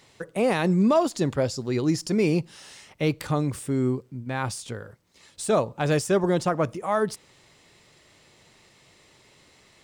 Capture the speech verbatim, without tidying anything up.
and most impressively, at least to me, a Kung Fu master. So, as I said, we're going to talk about the arts,